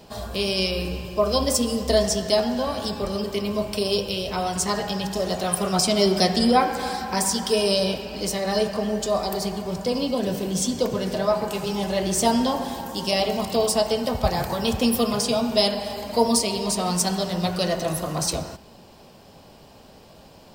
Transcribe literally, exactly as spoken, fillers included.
Eh, por dónde seguir transitando y por dónde tenemos que eh, avanzar en esto de la transformación educativa. Así que les agradezco mucho a los equipos técnicos, los felicito por el trabajo que vienen realizando y quedaremos todos atentos para con esta información ver cómo seguimos avanzando en el marco de la transformación.